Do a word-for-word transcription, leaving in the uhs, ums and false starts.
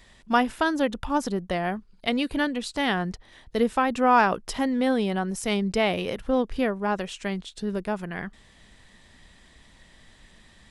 My funds are deposited there, and you can understand that if I draw out ten million on the same day, it will appear rather strange to the governor.